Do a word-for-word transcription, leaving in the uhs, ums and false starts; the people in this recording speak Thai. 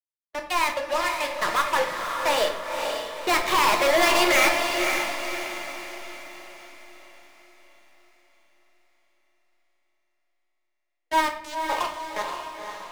แล้วแกเป็นวาดเป็นแต่ว่าคอยเตะอย่าแถไปเรื่อยได้ไหมแก